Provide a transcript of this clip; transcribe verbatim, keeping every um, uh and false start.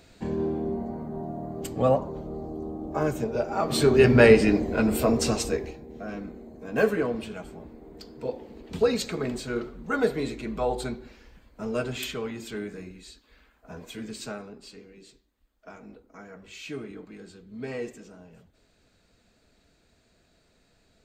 Well, I think they're absolutely amazing and fantastic, um, and every home should have one. But please come into Rimmer's Music in Bolton and let us show you through these and through the Silent series, and I am sure you'll be as amazed as I am.